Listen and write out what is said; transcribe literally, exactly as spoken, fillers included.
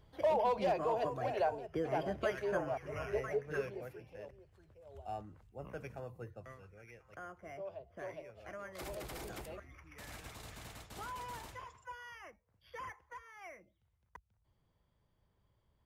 Oh, oh yeah, go ahead and point it at me. Dude, I just like some... Um, once I become a police officer, do I get like... Oh, okay. Go ahead. Sorry. Go ahead. I don't want to... Oh, shots fired! Shots fired!